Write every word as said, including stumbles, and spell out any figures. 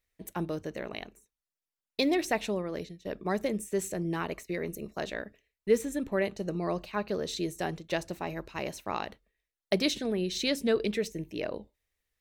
on both of their lands. In their sexual relationship, Martha insists on not experiencing pleasure. This is important to the moral calculus she has done to justify her pious fraud. Additionally, she has no interest in Theo.